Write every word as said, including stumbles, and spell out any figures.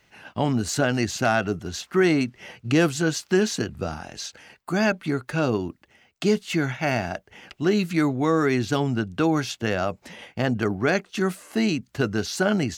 on the sunny side of the street gives us this advice. Grab your coat, get your hat, leave your worries on the doorstep, and direct your feet to the sunny